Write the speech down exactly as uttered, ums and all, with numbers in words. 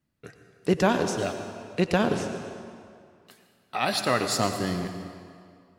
It does. Yeah. It does. I started something